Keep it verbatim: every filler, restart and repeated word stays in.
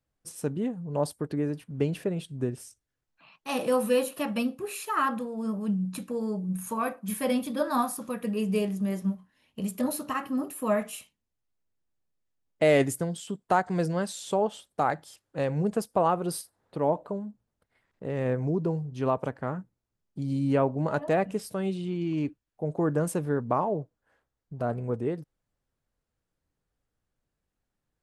Você sabia? O nosso português é tipo, bem diferente do deles. É, eu vejo que é bem puxado, o, o, tipo, forte, diferente do nosso português deles mesmo. Eles têm um sotaque muito forte. É, eles têm um sotaque, mas não é só o sotaque. É, muitas palavras trocam, é, mudam de lá pra cá. E alguma, até questões de concordância verbal da língua deles.